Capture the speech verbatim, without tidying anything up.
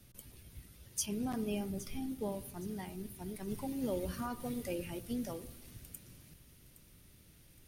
請問你有無聽過粉嶺粉錦公路蝦公地喺邊度